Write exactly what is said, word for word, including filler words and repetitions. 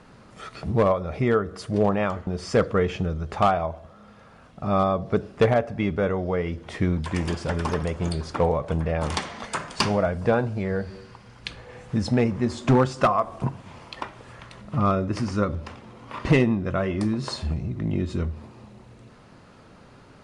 well, here it's worn out in the separation of the tile. Uh, but there had to be a better way to do this other than making this go up and down. So what I've done here is made this doorstop. Uh, this is a pin that I use. You can use a